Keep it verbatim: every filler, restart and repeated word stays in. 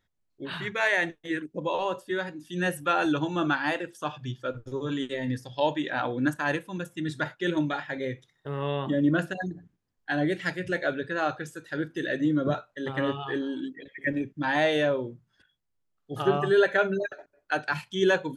وفي بقى يعني طبقات، في واحد في ناس بقى اللي هم معارف صاحبي، فدول يعني صحابي او ناس عارفهم بس مش بحكي لهم بقى حاجات. اه. يعني مثلا انا جيت حكيت لك قبل كده على قصه حبيبتي القديمه بقى اللي كانت اه. اللي كانت معايا و... وفضلت اه. ليله كامله احكي لك،